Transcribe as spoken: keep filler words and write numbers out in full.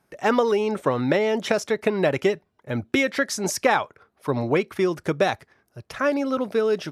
Emmeline from Manchester, Connecticut, and Beatrix and Scout from Wakefield, Quebec, a tiny little village